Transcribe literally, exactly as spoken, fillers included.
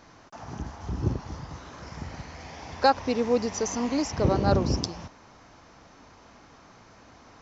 как переводится с английского на русский